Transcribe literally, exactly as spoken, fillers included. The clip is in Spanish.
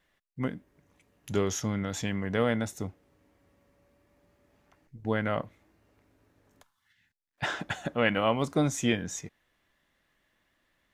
Muy, dos uno, sí, muy de buenas tú. Bueno, bueno, vamos con ciencia.